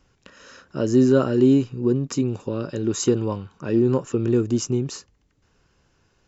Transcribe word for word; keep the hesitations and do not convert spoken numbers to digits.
Aziza Ali Wen Jinhua and Lucien Wang Are YOU not familiar with These Names